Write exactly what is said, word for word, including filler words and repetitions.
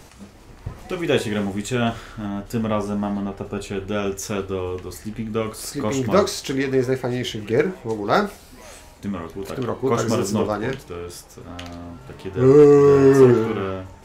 To witajcie, grę mówicie. Tym razem mamy na tapecie D L C do, do Sleeping Dogs. Sleeping Koszmar. Dogs, czyli jednej z najfajniejszych gier w ogóle. W tym roku, tak. W tym roku, Koszmar tak, zdecydowanie. To jest e, takie D L C, które